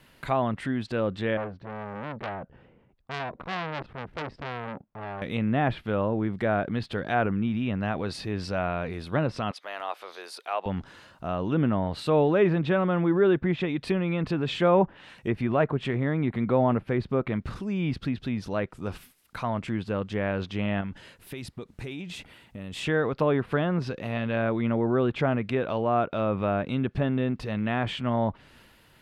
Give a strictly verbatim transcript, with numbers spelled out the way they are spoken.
Colin Truesdale Jazz. We've got uh, calling us from FaceTime uh, in Nashville. We've got Mister Adam Needy, and that was his uh, his Renaissance Man off of his album uh, Liminal. So, ladies and gentlemen, we really appreciate you tuning into the show. If you like what you're hearing, you can go onto Facebook and please, please, please like the Colin Truesdale Jazz Jam Facebook page and share it with all your friends. And uh, you know, we're really trying to get a lot of uh, independent and national